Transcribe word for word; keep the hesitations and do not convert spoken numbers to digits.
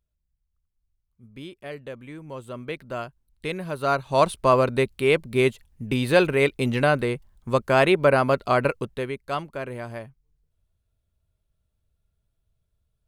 B L W ਮੋਜ਼ੰਬੀਕ ਦਾ ਤਿੰਨ ਹਜ਼ਾਰ horse power ਦੇ ਕੇਪ ਗੇਜ ਡੀਜ਼ਲ ਰੇਲ ਇੰਜਣਾਂ ਦੇ ਵੱਕਾਰੀ ਬਰਾਮਦ ਆਰਡਰ ਉੱਤੇ ਵੀ ਕੰਮ ਕਰ ਰਿਹਾ ਹੈ।